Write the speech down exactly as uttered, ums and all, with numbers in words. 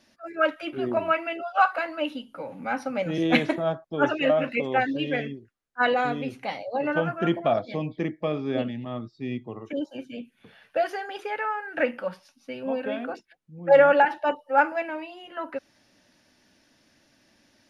Como el típico, sí. como el menudo acá en México, más o menos. Sí, exacto, más o menos, porque están sí, diferentes a la sí. Vizca. Bueno, son no tripas, son tripas de sí. animal, sí, correcto. Sí, sí, sí. Pero se me hicieron ricos, sí, muy okay. ricos. Muy pero bien. las patas, bueno, a mí lo que